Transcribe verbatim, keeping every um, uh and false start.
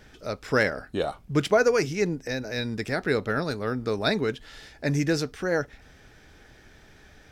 a prayer. Yeah. Which, by the way, he and, and, and DiCaprio apparently learned the language, and he does a prayer.